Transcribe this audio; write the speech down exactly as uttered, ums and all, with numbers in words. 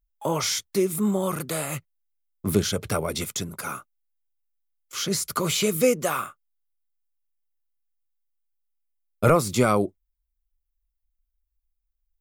Oż ty w mordę, wyszeptała dziewczynka. Wszystko się wyda. Rozdział